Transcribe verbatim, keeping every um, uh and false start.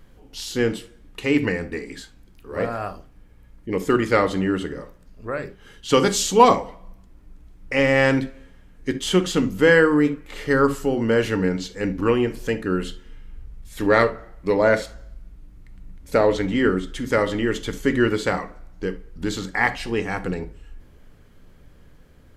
since caveman days, right? Wow. You know, thirty thousand years ago. Right. So that's slow. And it took some very careful measurements and brilliant thinkers throughout the last thousand years, two thousand years, to figure this out, that this is actually happening.